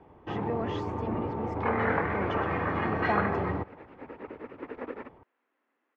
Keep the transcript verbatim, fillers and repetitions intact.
живешь с теми людьми, с кем не хочешь, там, где